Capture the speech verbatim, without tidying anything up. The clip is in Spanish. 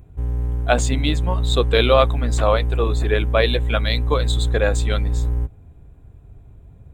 Asimismo, Sotelo ha comenzado a introducir el baile flamenco en sus creaciones.